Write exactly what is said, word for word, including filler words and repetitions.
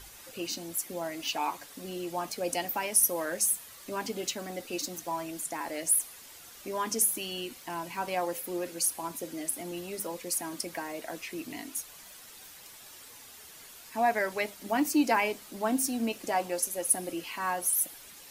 patients who are in shock. We want to identify a source. We want to determine the patient's volume status. We want to see um, how they are with fluid responsiveness, and we use ultrasound to guide our treatment. However, with once you diet, once you make the diagnosis that somebody has